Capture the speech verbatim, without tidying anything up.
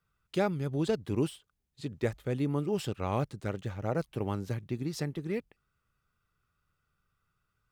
کیٛاہ مےٚ بوزا درست ز ڈیتھ ویلی منٛز اوس راتھ درجہ حرارت ترٗوَنزہ ڈگری سینٹی گریڈ؟